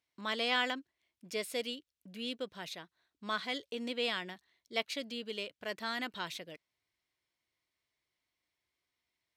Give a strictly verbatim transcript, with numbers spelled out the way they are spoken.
മലയാളം, ജെസെരി (ദ്വീപ് ഭാഷ), മഹൽ എന്നിവയാണ് ലക്ഷദ്വീപിലെ പ്രധാന ഭാഷകൾ.